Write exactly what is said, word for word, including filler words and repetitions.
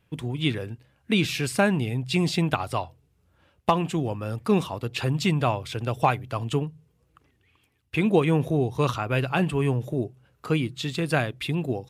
徒徒一人历时三年精心打造，帮助我们更好地沉浸到神的话语当中。苹果用户和海外的安卓用户可以直接在苹果